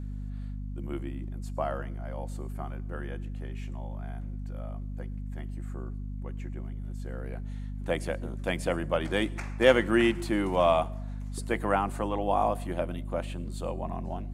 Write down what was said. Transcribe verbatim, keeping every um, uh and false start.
the movie inspiring. I also found it very educational, and um, thank, thank you for what you're doing in this area. Thanks, thanks everybody. They, they have agreed to uh, stick around for a little while if you have any questions uh, one-on-one.